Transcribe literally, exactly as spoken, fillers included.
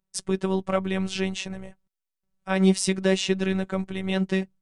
испытывал проблем с женщинами. Они всегда щедры на комплименты,